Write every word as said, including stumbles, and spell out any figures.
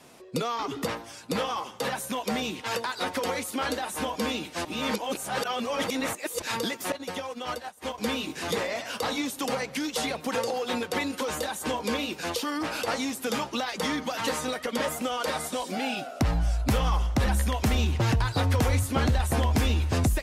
Nah, nah, that's not me. Act like a waste man, that's not me. Him on side on organist, lips any girl, nah, that's not me. Yeah, I used to wear Gucci, I put it all in the bin, cause that's not me. True, I used to look like you, but dressing like a mess, nah, that's not me. Nah, that's not me. Act like a waste man, that's not me.